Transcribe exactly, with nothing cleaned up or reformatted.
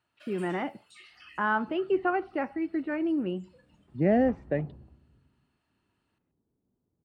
few minutes. Um, thank you so much, Jeffrey, for joining me. Yes, thank you.